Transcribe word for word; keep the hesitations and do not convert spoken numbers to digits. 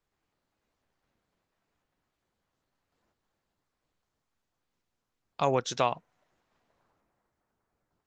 啊，我知道。